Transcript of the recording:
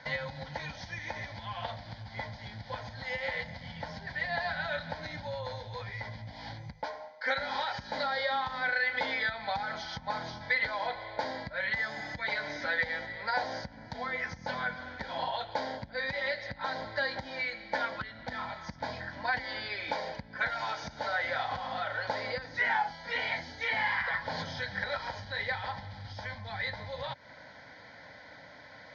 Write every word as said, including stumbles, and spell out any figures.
Неудержимо идти в последний смертный бой. Красная армия, марш, марш вперед! Реввоенсовет нас в бой зовет. Ведь от тайги до британских морей Красная армия всем вместе! Так уж и красная сжимает власть.